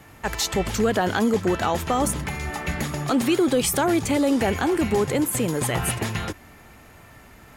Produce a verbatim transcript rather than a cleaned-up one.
Struktur dein Angebot aufbaust und wie du durch Storytelling dein Angebot in Szene setzt.